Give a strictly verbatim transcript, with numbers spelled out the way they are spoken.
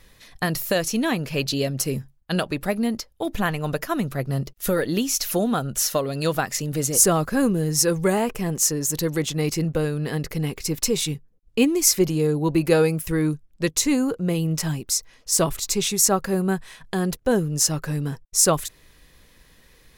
and thirty-nine kilograms M two, and not be pregnant or planning on becoming pregnant for at least four months following your vaccine visit. Sarcomas are rare cancers that originate in bone and connective tissue. In this video, we'll be going through the two main types, soft tissue sarcoma and bone sarcoma. Soft